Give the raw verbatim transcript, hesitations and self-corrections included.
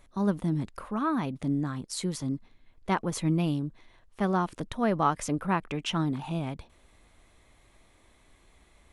All of them had cried the night Susan, that was her name, fell off the toy box and cracked her china head.